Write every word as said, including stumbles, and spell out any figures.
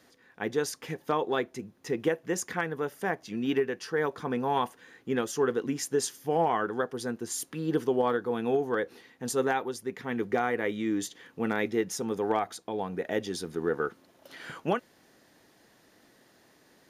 I just felt like to, to get this kind of effect, you needed a trail coming off, you know, sort of at least this far to represent the speed of the water going over it. And so that was the kind of guide I used when I did some of the rocks along the edges of the river. One